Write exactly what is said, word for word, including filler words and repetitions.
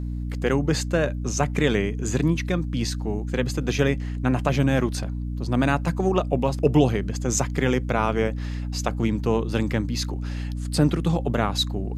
kterou byste zakryli zrníčkem písku, které byste drželi na natažené ruce. To znamená, takovouhle oblast oblohy byste zakryli právě s takovýmto zrnkem písku. V centru toho obrázku